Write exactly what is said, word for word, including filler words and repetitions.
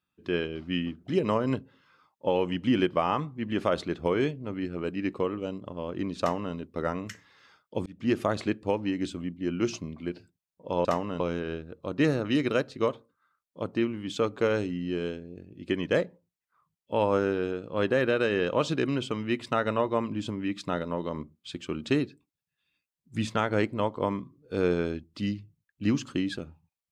at vi bliver nøgne, og vi bliver lidt varme. Vi bliver faktisk lidt høje, når vi har været i det kolde vand og ind i saunaen et par gange. Og vi bliver faktisk lidt påvirket, så vi bliver løsnet lidt og saunaen. Og, øh, og det har virket rigtig godt, og det vil vi så gøre i, øh, igen i dag. Og, øh, og i dag der er der også et emne, som vi ikke snakker nok om, ligesom vi ikke snakker nok om seksualitet. Vi snakker ikke nok om øh, de livskriser,